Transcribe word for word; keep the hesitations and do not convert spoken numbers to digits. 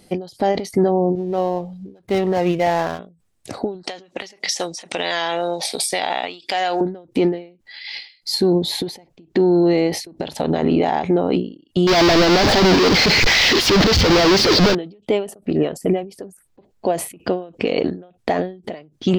que los padres no, no, no tienen una vida juntas, me parece que son separados, o sea, y cada uno tiene sus, sus actitudes, su personalidad, ¿no? Y, y a la mamá también siempre se le ha visto, bueno, yo tengo esa opinión, se le ha visto un poco así como que no tan tranquila